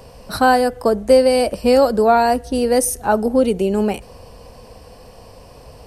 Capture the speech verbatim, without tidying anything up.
އަޚާއަށް ކޮށްދެވޭ ހެޔޮ ދުޢާއަކީ ވެސް އަގުހުރި ދިނުމެއް